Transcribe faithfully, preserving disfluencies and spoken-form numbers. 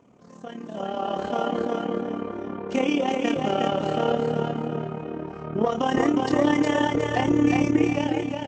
كي أتفاخر وظننت أنا أني